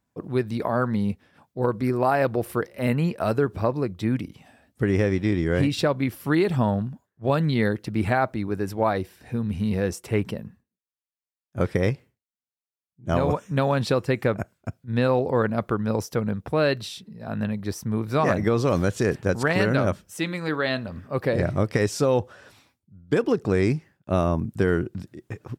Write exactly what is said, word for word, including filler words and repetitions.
with the Army or be liable for any other public duty. Pretty heavy duty, right? He shall be free at home one year to be happy with his wife whom he has taken. Okay. No, no, no one shall take a mill or an upper millstone in pledge, and then it just moves on. Yeah, it goes on. That's it. That's random, clear enough. Seemingly random. Okay. Yeah. Okay. So biblically, um, there,